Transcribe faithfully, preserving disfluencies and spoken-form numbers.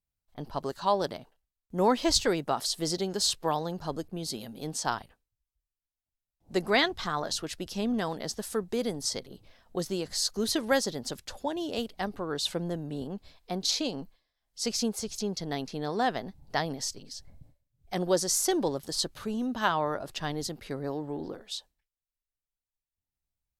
and public holiday, nor history buffs visiting the sprawling public museum inside. The Grand Palace, which became known as the Forbidden City, was the exclusive residence of twenty-eight emperors from the Ming and Qing sixteen sixteen to nineteen eleven dynasties, and was a symbol of the supreme power of China's imperial rulers.